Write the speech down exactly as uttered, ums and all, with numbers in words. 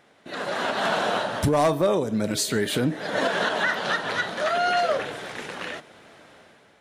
Bravo, administration.